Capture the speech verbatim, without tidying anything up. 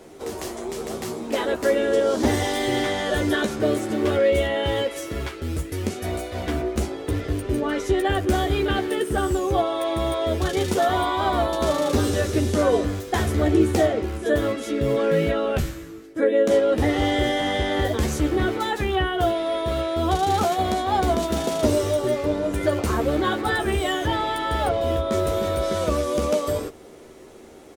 Got a pretty little head, I'm not supposed to worry it. Why should I bloody my fist on the wall when it's all under control? That's what he said, so don't you worry your pretty little head. I should not worry at all, so I will not worry at all.